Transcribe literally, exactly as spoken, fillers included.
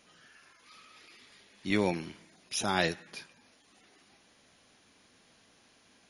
يوم ساعات